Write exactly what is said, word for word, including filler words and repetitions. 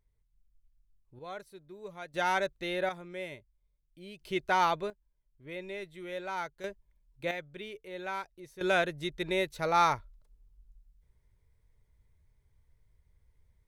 वर्ष दू हजार तेरहमे, ई खिताब वेनेजुएलाक गैब्रिएला इसलर जीतने छलाह।